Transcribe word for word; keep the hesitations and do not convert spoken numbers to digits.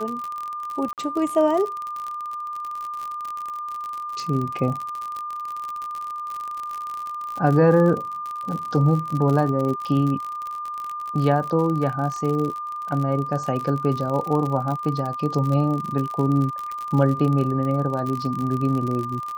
पूछो कोई सवाल। ठीक है, अगर तुम्हें बोला जाए कि या तो यहाँ से अमेरिका साइकिल पे जाओ और वहां पे जाके तुम्हें बिल्कुल मल्टी मिलियनेयर वाली जिंदगी मिलेगी,